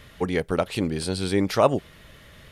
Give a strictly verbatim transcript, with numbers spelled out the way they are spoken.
audio production business is in trouble.